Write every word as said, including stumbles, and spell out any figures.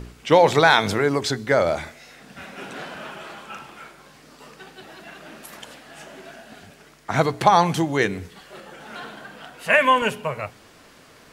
George Lansbury looks a goer. I have a pound to win. Shame on this bugger.